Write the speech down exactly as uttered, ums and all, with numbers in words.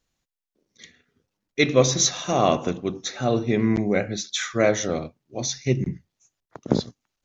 It was his heart that would tell him where his treasure was hidden.